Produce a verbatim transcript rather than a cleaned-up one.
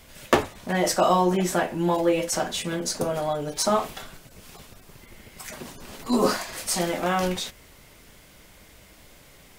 And then it's got all these like molly attachments going along the top. Ooh, turn it round.